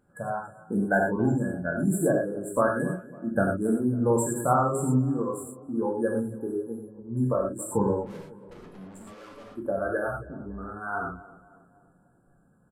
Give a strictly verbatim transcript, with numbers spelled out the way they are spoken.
acá en La Coruña, en Galicia, en España, y también en los Estados Unidos y obviamente en mi país, Colombia. Quitar allá una